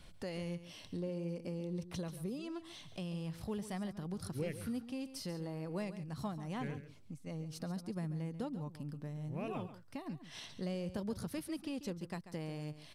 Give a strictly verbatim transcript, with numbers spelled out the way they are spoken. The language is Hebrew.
לכלבים, הפכו לסמל לתרבות חפיפניקית של וג, נכון, היה לי, השתמשתי בהם לדוג ווקינג בניו יורק, כן, לתרבות חפיפניקית של בדיקת